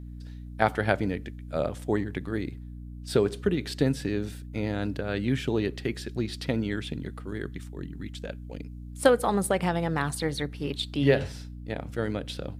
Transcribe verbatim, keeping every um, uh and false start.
after having a uh, four-year degree. So it's pretty extensive, and uh, usually it takes at least ten years in your career before you reach that point. So it's almost like having a master's or P H D. Yes, yeah, very much so.